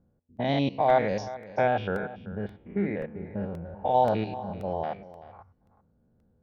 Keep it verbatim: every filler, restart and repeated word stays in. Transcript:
Any artist treasures this period because of the quality of the light.